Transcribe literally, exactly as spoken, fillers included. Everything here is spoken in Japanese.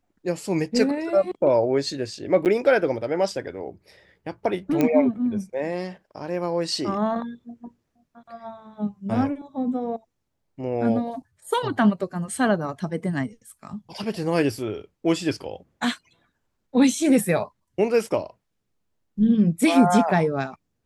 いや、そう、めへちゃくちゃやっえ。ぱ美味しいですし、まあ、グリーンカレーとかも食べましたけど、やっぱりうんうトムヤムクンですんうん。ね。あれは美味しい。ああ、はい。なるほど。あもの、ソう、あムタムとかのサラダは食べてないですか？食べてないです。美味しいですか？あ、美味しいですよ。本当ですか？うん、ぜひ次あ回は